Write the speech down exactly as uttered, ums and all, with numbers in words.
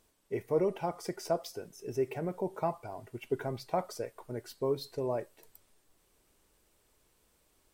A phototoxic substance is a chemical compound which becomes toxic when exposed to light.